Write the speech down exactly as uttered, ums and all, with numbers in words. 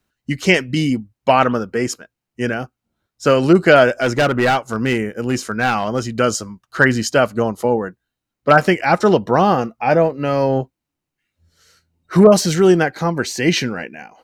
you can't be bottom of the basement, you know? So Luka has got to be out for me, at least for now, unless he does some crazy stuff going forward. But I think after LeBron, I don't know who else is really in that conversation right now.